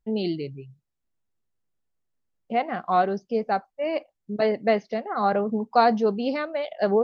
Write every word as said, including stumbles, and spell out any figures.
मील दे देंगे, है ना, और उसके हिसाब से बेस्ट है ना, और उनका जो भी है हमें वो